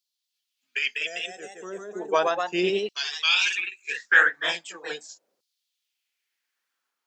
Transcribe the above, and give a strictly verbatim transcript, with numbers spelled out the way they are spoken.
They, they made the first one T by basically experimenting with